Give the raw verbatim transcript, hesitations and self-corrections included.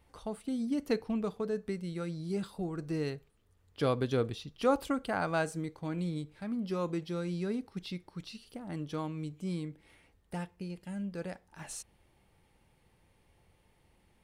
کافیه یه تکون به خودت بدی یا یه خورده جا به جا بشی. جات رو که عوض میکنی، همین جا به جایی‌های کوچیک کوچیکی که انجام میدیم دقیقاً داره اثر